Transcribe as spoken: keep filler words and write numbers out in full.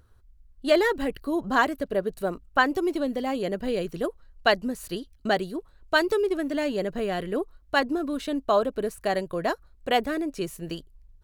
ఎలా భట్కు భారత ప్రభుత్వం పంతొమ్మిది వందల ఎనభై ఐదులో పద్మశ్రీ మరియు పంతొమ్మిది వందల ఎనభై ఆరులో పద్మభూషణ్ పౌర పురస్కారం కూడా ప్రదానం చేసింది.